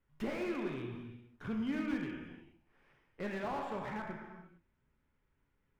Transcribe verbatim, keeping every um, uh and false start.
daily community. And it also happened